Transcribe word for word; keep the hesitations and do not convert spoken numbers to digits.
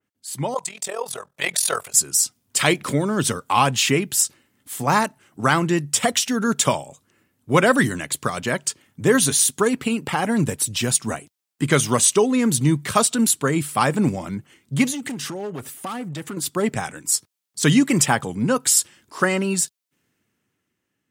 Small details are big surfaces. Tight corners are odd shapes. Flat, rounded, textured, or tall. Whatever your next project, there's a spray paint pattern that's just right. Because Rust-Oleum's new Custom Spray five in one gives you control with five different spray patterns. So you can tackle nooks, crannies,